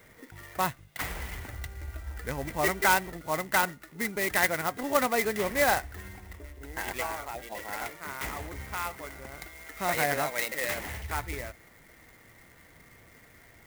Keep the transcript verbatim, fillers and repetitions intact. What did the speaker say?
ไปเดี๋ยวผมขอทำการผมขอทำการวิ่งไปไกลก่อนนะครับทุกคนทำอะไรกันอยู่เนี่ยฆ่าของหาอาวุธฆ่าคนนะฆ่าใครครับฆ่าพี่อะ